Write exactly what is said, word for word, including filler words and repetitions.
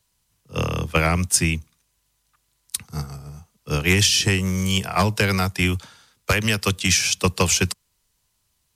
v rámci riešení alternatív. Pre mňa totiž toto všetko